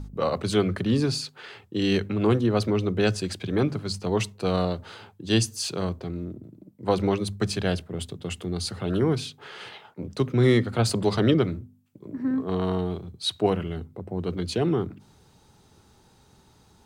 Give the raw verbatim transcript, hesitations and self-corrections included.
а, определенный кризис, и многие, возможно, боятся экспериментов из-за того, что есть а, там возможность потерять просто то, что у нас сохранилось. Тут мы как раз с Абдулхамидом Мгм. а, спорили по поводу одной темы.